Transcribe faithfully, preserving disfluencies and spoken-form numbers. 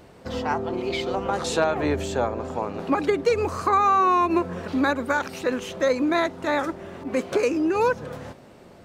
עכשיו אני שלמה. עכשיו אי אפשר, נכון. מודדים חום, מרווח של שתי מטר, בכנות.